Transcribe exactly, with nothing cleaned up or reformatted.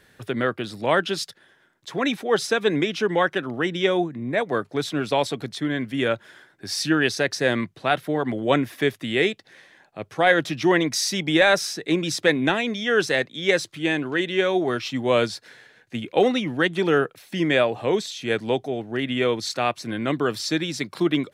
North America's largest twenty-four seven major market radio network. Listeners also could tune in via the SiriusXM platform one fifty-eight. Uh, prior to joining C B S, Amy spent nine years at E S P N Radio, where she was the only regular female host. She had local radio stops in a number of cities, including